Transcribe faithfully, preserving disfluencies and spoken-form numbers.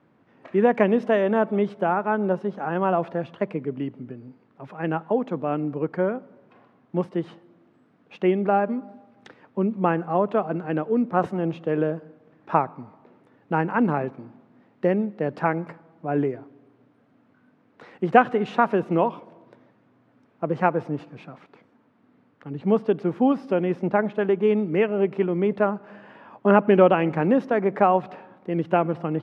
Dieser Kanister erinnert mich daran, dass ich einmal auf der Strecke geblieben bin. Auf einer Autobahnbrücke musste ich stehen bleiben und mein Auto an einer unpassenden Stelle parken. Nein, anhalten, denn der Tank war leer. Ich dachte, ich schaffe es noch, aber ich habe es nicht geschafft. Und ich musste zu Fuß zur nächsten Tankstelle gehen, mehrere Kilometer, und habe mir dort einen Kanister gekauft, den ich damals noch nicht